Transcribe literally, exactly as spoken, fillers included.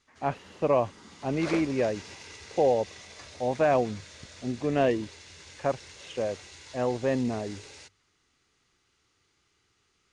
athro anifeiliaid pob o fewn yn gwneud cartref elfennau.